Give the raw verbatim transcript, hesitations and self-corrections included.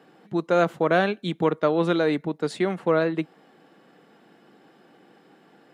diputada foral y portavoz de la Diputación Foral de